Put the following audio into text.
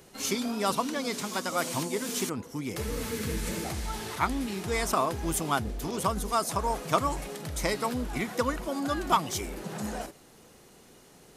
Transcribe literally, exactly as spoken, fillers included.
오십육 명의 참가자가 경기를 치른 후에 각 리그에서 우승한 두 선수가 서로 겨뤄 최종 일 등을 뽑는 방식.